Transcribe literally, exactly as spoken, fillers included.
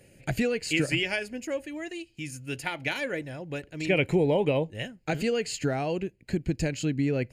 I feel like Stroud, is he Heisman Trophy worthy? He's the top guy right now, but I mean, he's got a cool logo. Yeah, I feel like Stroud could potentially be like